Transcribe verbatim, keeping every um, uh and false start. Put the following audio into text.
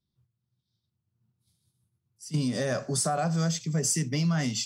Sim, é, o Saraiva eu acho que vai ser bem mais